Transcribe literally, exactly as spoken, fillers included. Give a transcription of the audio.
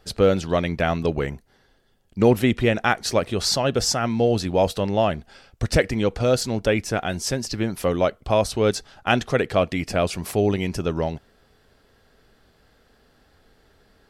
burns running down the wing. NordVPN acts like your cyber Sam Morsey whilst online, protecting your personal data and sensitive info like passwords and credit card details from falling into the wrong